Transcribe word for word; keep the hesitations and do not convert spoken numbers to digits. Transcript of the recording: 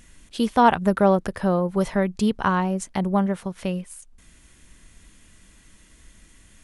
He thought of the girl at the cove with her deep eyes and wonderful face.